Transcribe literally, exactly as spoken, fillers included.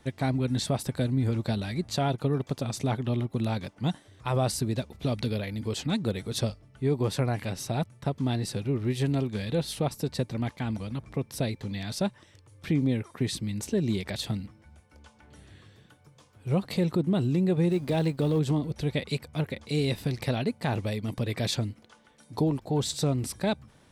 काम गर्ने स्वास्थ्य कर्मीहरूका लागि चार करोड पचास लाख डलरको लागतमा आवास सुविधा उपलब्ध गराइने घोषणा गरेको छ। यो घोषणाका साथ थप मानिसहरू रिजनल गएर स्वास्थ्य क्षेत्रमा काम गर्न प्रोत्साहित हुने आशा प्रिमियर क्रिस मिन्सले लिएका छन्। र खेलकुदमा लिङ्गभेदी गाली गलौजमा उत्रेका एक अर्का एएफएल खेलाडी कारबाहीमा परेका छन्। Gold coast सन्सका